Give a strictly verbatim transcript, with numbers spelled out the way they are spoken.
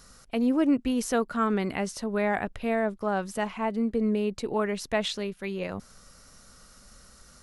And you wouldn't be so common as to wear a pair of gloves that hadn't been made to order specially for you.